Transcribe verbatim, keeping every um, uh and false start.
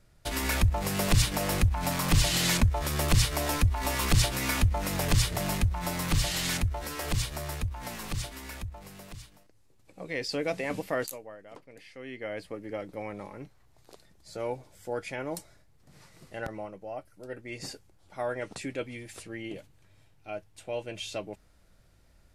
Okay, so I got the amplifiers all wired up. I'm going to show you guys what we got going on. So, four channel and our monoblock. We're going to be powering up two W three uh, twelve inch subwoofer.